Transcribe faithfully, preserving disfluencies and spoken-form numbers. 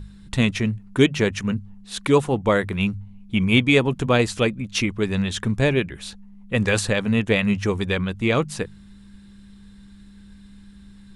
attention, good judgment, skillful bargaining, he may be able to buy slightly cheaper than his competitors, and thus have an advantage over them at the outset.